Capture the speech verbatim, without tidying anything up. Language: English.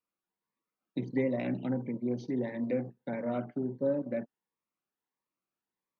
If they land on a previously landed paratrooper, that